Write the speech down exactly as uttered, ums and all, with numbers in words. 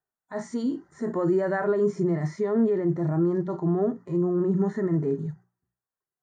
Así se podía dar la incineración y el enterramiento común en un mismo cementerio.